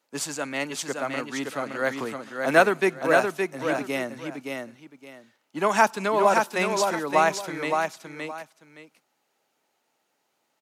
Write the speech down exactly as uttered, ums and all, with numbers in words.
This is a manuscript is a I'm going to read from directly. From directly. Another big breath, Another big breath, and he began. And he began. He began. You don't have to know a lot of things for your life to make.